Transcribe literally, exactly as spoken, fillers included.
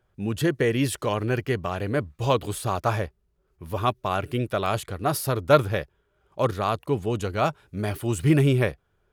مجھے پیریز کارنر کے بارے میں بہت غصہ آتا ہے۔ وہاں پارکنگ تلاش کرنا سر درد ہے، اور رات کو وہ جگہ محفوظ بھی نہیں ہے۔